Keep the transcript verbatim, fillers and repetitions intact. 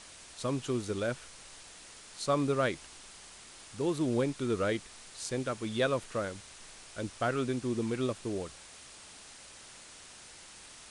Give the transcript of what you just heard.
Some chose the left, some the right. Those who went to the right sent up a yell of triumph and paddled into the middle of the ward.